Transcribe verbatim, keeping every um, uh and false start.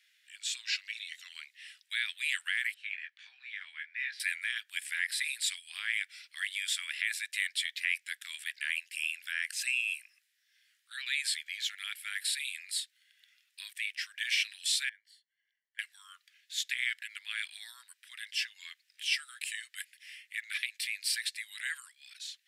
in social media going, well, we eradicated polio and this and that with vaccines, so why are you so hesitant to take the COVID nineteen vaccine? Real easy, these are not vaccines of the traditional sense that were stabbed into my arm or put into a sugar cube in, in nineteen sixty, whatever it was.